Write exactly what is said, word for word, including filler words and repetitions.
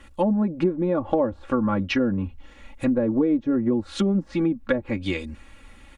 Only give me a horse for my journey, and I wager you'll soon see me back again."